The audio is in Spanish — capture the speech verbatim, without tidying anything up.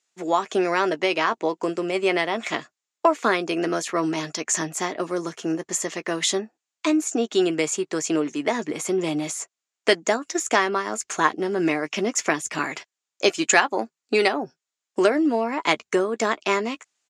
walking around the Big Apple con tu media naranja, or finding the most romantic sunset overlooking the Pacific Ocean, and sneaking in besitos inolvidables in Venice. The Delta SkyMiles Platinum American Express card. If you travel, you know. Learn more at go dot amex